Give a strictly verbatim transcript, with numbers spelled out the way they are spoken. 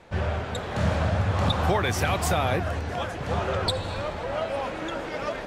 Portis outside.